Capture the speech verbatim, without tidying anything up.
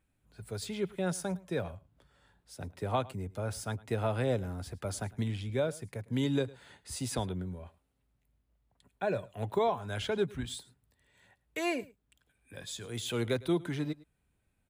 Cette fois-ci, j'ai pris un cinq téra. cinq téra qui n'est pas cinq téra réel, hein. C'est pas cinq mille gigas, c'est quatre mille six cents de mémoire. Alors, encore un achat de plus. Et la cerise sur le gâteau que j'ai